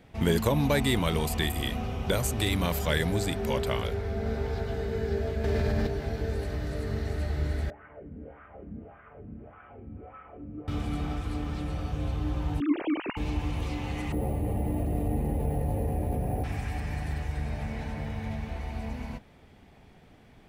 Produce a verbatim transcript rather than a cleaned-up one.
Willkommen bei GEMAlos punkt de, das GEMA-freie Musikportal.